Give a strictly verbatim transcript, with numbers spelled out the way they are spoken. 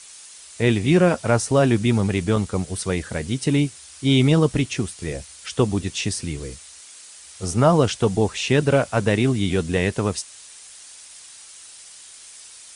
Эльвира росла любимым ребенком у своих родителей и имела предчувствие, что будет счастливой. Знала, что Бог щедро одарил ее для этого.